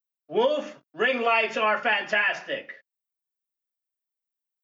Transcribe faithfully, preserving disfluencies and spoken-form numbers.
Wolf, ring lights are fantastic.